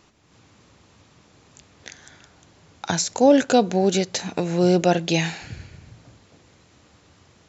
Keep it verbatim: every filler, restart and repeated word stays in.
а сколько будет в выборге